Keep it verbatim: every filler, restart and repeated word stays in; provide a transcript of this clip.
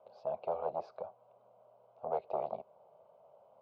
z nějakého hlediska objektivní.